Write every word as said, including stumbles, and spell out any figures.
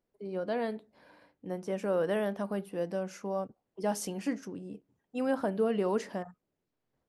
有的人能接受，有的人他会觉得说比较形式主义，因为很多流程。